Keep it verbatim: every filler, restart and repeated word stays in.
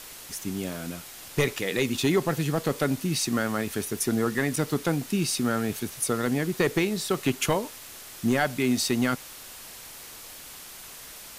palestiniana. Perché lei dice: io ho partecipato a tantissime manifestazioni, ho organizzato tantissime manifestazioni nella mia vita e penso che ciò mi abbia insegnato